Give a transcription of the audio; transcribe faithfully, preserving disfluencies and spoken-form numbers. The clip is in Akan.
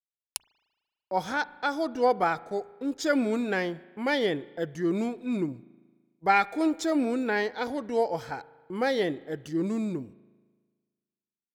Ɔha ahodoɔ baako nkyɛmu nnan ma yɛn aduonu nnum. Baako nkyɛmu nnan ahodoɔ ɔha ma yɛn aduonu nnum.